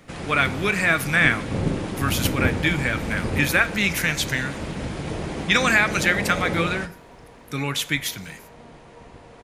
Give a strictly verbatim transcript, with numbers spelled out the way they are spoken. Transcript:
what I would have now versus what I do have now. Is that being transparent? You know what happens every time I go there? The Lord speaks to me.